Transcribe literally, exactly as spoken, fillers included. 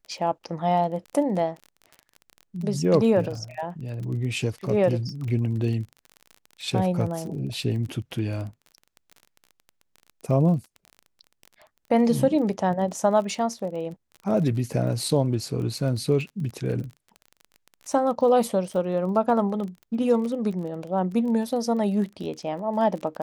şey yaptın, hayal ettin de biz Yok biliyoruz ya. ya. Yani bugün şefkatli Biliyoruz. günümdeyim. Aynen Şefkat aynen. e, şeyimi tuttu ya. Tamam. Ben de sorayım bir tane. Hadi sana bir şans vereyim. Hadi bir tane son bir soru sen sor bitirelim. Sana kolay soru soruyorum. Bakalım bunu biliyor musun bilmiyor musun? Ben bilmiyorsan sana yuh diyeceğim ama hadi bakalım.